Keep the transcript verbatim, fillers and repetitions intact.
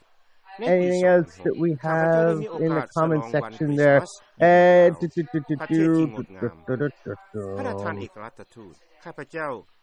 Anything else that we have in the comment section there? Uh,